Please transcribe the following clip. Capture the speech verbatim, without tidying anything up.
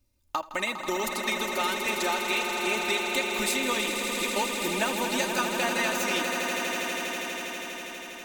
ਆਪਣੇ ਦੋਸਤ ਦੀ ਦੁਕਾਨ ਤੇ ਜਾ ਕੇ ਇਹ ਦੇਖ ਕੇ ਖੁਸ਼ੀ ਹੋਈ ਕਿ ਉਹ ਕਿੰਨਾ ਵਧੀਆ ਕੰਮ ਕਰ ਰਿਹਾ ਸੀ।